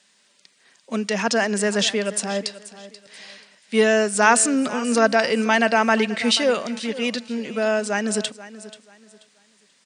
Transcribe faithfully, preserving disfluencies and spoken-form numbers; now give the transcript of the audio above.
Und er hatte eine sehr, sehr schwere Zeit. Wir saßen in, unserer, in meiner damaligen Küche und wir redeten über seine Situation.